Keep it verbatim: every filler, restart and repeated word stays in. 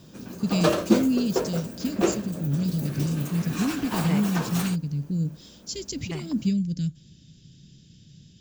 그게 비용이 진짜 기하급수적으로 올라가게 돼요. 그래서 보험비가 아, 네. 너무 증가하게 되고 실제 필요한 네. 비용보다